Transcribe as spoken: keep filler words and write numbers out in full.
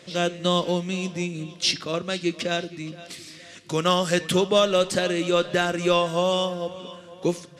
قد ناامیدیم، چیکار مگه کردیم؟ گناه تو بالاتره یا دریاها؟ گفت